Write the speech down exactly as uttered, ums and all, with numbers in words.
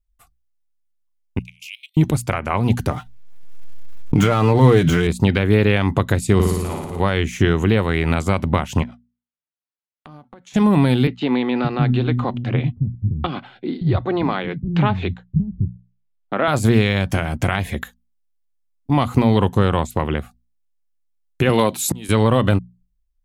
Не пострадал никто. Джанлуиджи с недоверием покосился на уплывающую влево и назад башню. «А почему мы летим именно на геликоптере? А, я понимаю, трафик». «Разве это трафик?» Махнул рукой Рославлев. Пилот снизил Робин